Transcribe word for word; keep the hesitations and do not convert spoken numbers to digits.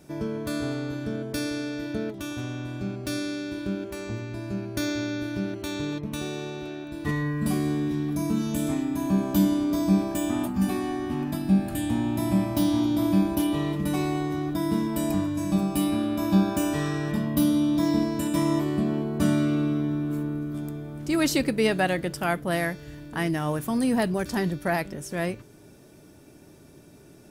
Do you wish you could be a better guitar player? I know, if only you had more time to practice, right?